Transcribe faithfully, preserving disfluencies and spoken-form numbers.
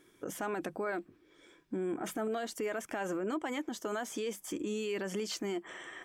самое такое основное, что я рассказываю. Но понятно, что у нас есть и различные